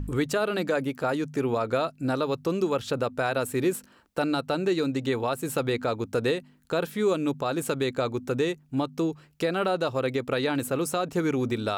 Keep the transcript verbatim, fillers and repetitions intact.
ವಿಚಾರಣೆಗಾಗಿ ಕಾಯುತ್ತಿರುವಾಗ, ನಲವತ್ತೊಂದು ವರ್ಷದ ಪ್ಯಾರಾಸಿರಿಸ್ ತನ್ನ ತಂದೆಯೊಂದಿಗೆ ವಾಸಿಸಬೇಕಾಗುತ್ತದೆ, ಕರ್ಫ್ಯೂ ಅನ್ನು ಪಾಲಿಸಬೇಕಾಗುತ್ತದೆ ಮತ್ತು ಕೆನಡಾದ ಹೊರಗೆ ಪ್ರಯಾಣಿಸಲು ಸಾಧ್ಯವಿರುವುದಿಲ್ಲ.